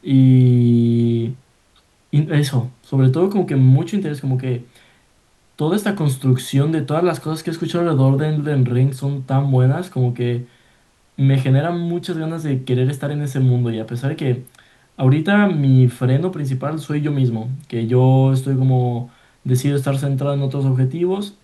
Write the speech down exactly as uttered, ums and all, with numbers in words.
Y, y eso, sobre todo como que mucho interés, como que toda esta construcción de todas las cosas que he escuchado alrededor de Elden Ring son tan buenas, como que me generan muchas ganas de querer estar en ese mundo. Y a pesar de que ahorita mi freno principal soy yo mismo, que yo estoy como decido estar centrado en otros objetivos